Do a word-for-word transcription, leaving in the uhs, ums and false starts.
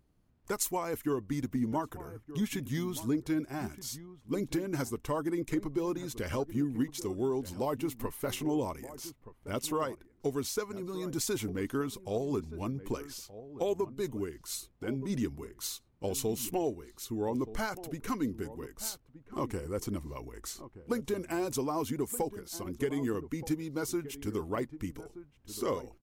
That's why if you're a B two B marketer, you should use LinkedIn Ads. LinkedIn has the targeting capabilities to help you reach the world's largest professional audience. That's right. Over seventy million decision makers all in one place. All the big wigs, then medium wigs. Also small wigs who are on the path to becoming big wigs. Okay, that's enough about wigs. LinkedIn Ads allows you to focus on getting your B two B message to the right people. So,